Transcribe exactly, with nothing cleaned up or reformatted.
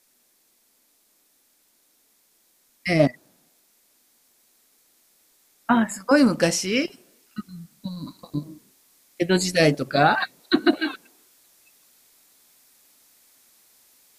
ええ。あ、すごい昔。うんうんうん。江戸時代とか。